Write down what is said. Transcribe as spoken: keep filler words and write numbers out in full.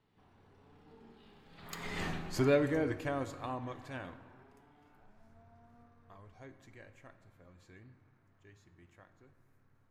So there we go, the cows are mucked out. I would hope to get a tractor fairly soon, J C B tractor.